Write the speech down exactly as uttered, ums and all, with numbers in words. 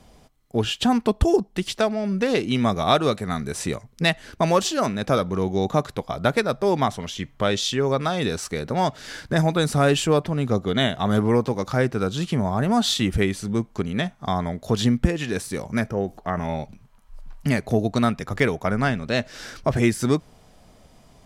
をちゃんと通ってきたもんで今があるわけなんですよね。まあ、もちろんねただブログを書くとかだけだとまあその失敗しようがないですけれどもね、本当に最初はとにかくねアメブロとか書いてた時期もありますし、 Facebook にねあの個人ページですよね、とあのね広告なんてかけるお金ないので、まあ、Facebook